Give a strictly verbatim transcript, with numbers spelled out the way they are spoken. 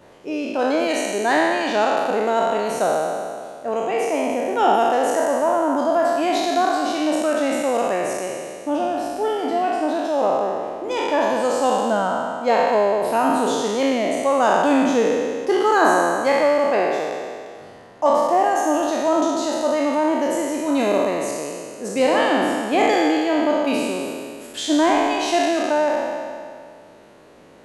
I to nie jest bynajmniej żart, który ma premisowy. Europejska inicjatywa obywatelska pozwala nam budować jeszcze bardziej silne społeczeństwo europejskie. Możemy wspólnie działać na rzecz Europy. Nie każdy z osobna, jako Francuz czy Niemiec, Polak, Duńczyk, tylko razem, jako Europejczyk. Od teraz możecie włączyć się w podejmowanie decyzji w Unii Europejskiej. Zbierając jeden milion podpisów w przynajmniej siedmiu krajach